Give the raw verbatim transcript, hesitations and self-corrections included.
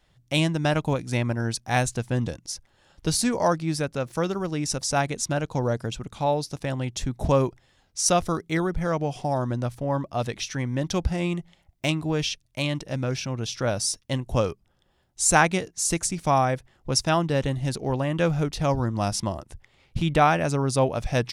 and the medical examiners as defendants. The suit argues that the further release of Sagatt's medical records would cause the family to, quote, suffer irreparable harm in the form of extreme mental pain, anguish, and emotional distress, end quote. Sagatt, sixty-five, was found dead in his Orlando hotel room last month. He died as a result of head